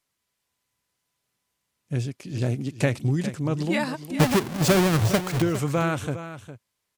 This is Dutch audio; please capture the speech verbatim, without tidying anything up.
Dus ik, jij, je kijkt moeilijk, Madelon. Ja, ja. Zou je een gok durven wagen